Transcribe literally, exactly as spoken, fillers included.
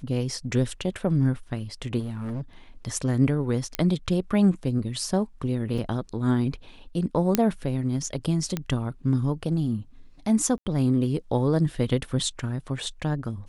gaze drifted from her face to the arm, the slender wrist and the tapering fingers so clearly outlined in all their fairness against the dark mahogany, and so plainly all unfitted for strife or struggle.